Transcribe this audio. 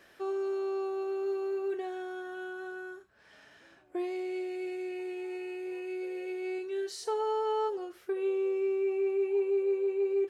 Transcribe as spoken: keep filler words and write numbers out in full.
Ring a song of freedom